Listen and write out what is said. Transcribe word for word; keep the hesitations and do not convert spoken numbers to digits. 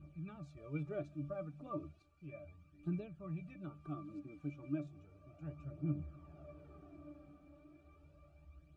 Ignacio was dressed in private clothes, he added, and therefore he did not come as the official messenger of the Director Junior.